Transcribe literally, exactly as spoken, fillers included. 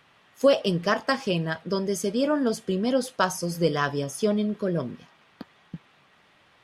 Fue en Cartagena donde se dieron los primeros pasos de la aviación en Colombia.